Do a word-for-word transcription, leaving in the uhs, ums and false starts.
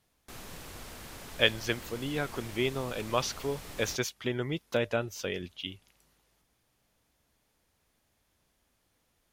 En simfonia kunveno en Moskvo estis plenumitaj dancoj el ĝi.